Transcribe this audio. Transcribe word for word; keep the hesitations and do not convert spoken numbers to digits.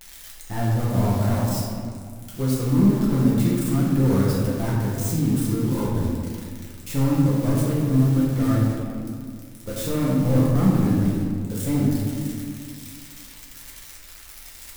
As with all else, was the moment when the two front doors at the back of the scene flew open, showing the lovely moonlit garden, but showing more prominently the faint